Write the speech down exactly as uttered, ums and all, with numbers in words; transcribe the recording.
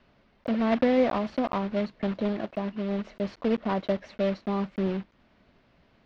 The library also offers printing of documents for school projects for a small fee.